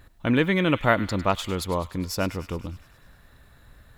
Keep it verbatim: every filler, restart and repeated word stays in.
I'm living in an apartment on Bachelor's Walk in the centre of Dublin.